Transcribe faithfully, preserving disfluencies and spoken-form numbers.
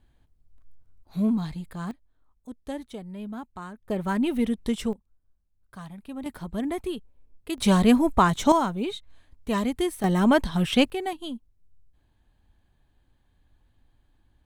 હું મારી કાર ઉત્તર ચેન્નઈમાં પાર્ક કરવાની વિરુદ્ધ છું કારણ કે મને ખબર નથી કે જ્યારે હું પાછો આવીશ ત્યારે તે સલામત હશે કે નહીં.